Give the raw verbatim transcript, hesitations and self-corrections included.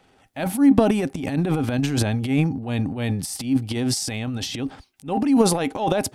Everybody at the end of Avengers Endgame, when when Steve gives Sam the shield, nobody was like, oh, that's